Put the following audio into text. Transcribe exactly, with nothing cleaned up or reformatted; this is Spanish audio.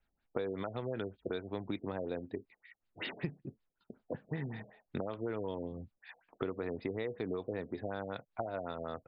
Pues más o menos, pero eso fue un poquito más adelante. No, pero, pero pues en sí es eso, y luego pues empieza a,